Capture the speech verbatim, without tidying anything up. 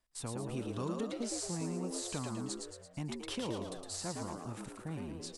So he loaded his sling with stones and killed several of the cranes.